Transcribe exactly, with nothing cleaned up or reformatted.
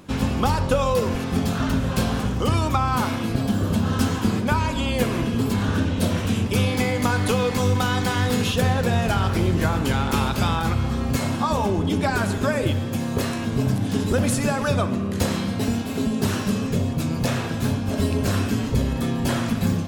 מה טוב ומה נעים, הנה מה טוב ומה נעים שברחים גם יחר. Oh, you guys are great. Let me see that rhythm.